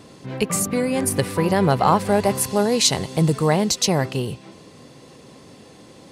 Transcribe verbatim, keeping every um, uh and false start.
Experience the freedom of off-road exploration in the Grand Cherokee.